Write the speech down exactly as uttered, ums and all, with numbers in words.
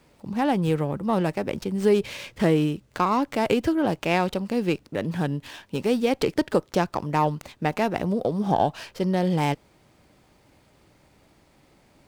cũng khá là nhiều rồi, đúng không? Là các bạn Gen Z thì có cái ý thức rất là cao trong cái việc định hình những cái giá trị tích cực cho cộng đồng mà các bạn muốn ủng hộ, cho nên là